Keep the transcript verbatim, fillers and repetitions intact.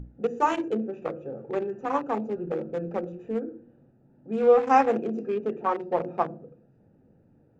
Besides infrastructure, when the town council development comes through, we will have an integrated transport hub.